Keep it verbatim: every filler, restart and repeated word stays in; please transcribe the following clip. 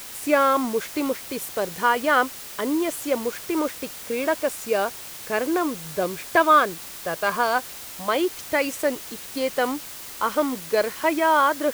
अस्यां मुष्टिमुष्टिस्पर्धायाम् अन्यस्य मुष्टिमुष्टिक्रीडकस्य कर्णं दंष्टवान्, ततः मैक् टैसन् इत्येतम् अहं गर्हया दृष्टुम्।